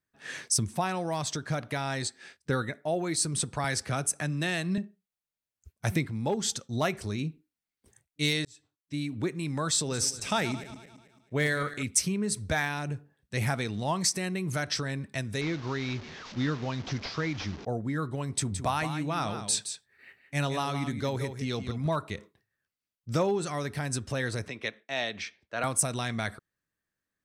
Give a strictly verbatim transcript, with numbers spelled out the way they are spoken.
Some final roster cut guys. There are always some surprise cuts. And then I think most likely is the Whitney Mercilus type, where a team is bad, they have a long-standing veteran, and they agree, we are going to trade you, or we are going to, to buy, buy you out, out and allow, and allow you to go, to go hit, hit the open, open market. Those are the kinds of players I think at edge, that outside linebacker